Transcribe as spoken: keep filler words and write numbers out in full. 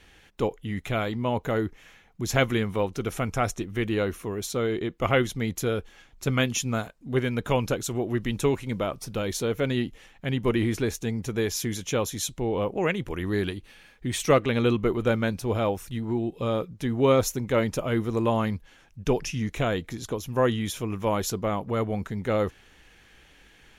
dot U K. Marco was heavily involved, did a fantastic video for us. So it behoves me to to mention that within the context of what we've been talking about today. So if any anybody who's listening to this, who's a Chelsea supporter, or anybody really, who's struggling a little bit with their mental health, you will uh, do worse than going to over the line dot U K, because it's got some very useful advice about where one can go.